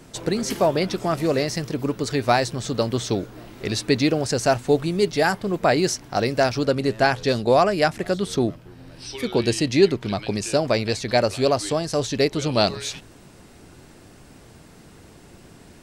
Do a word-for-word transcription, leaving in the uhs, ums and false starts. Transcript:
Principalmente com a violência entre grupos rivais no Sudão do Sul. Eles pediram um cessar-fogo imediato no país, além da ajuda militar de Angola e África do Sul. Ficou decidido que uma comissão vai investigar as violações aos direitos humanos.